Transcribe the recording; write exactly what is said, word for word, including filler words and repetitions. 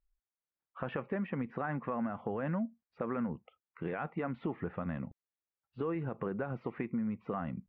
חשבתם שמצרים כבר מאחורינו? סבלנות, קריעת ים סוף לפנינו. זוהי הפרידה הסופית ממצרים,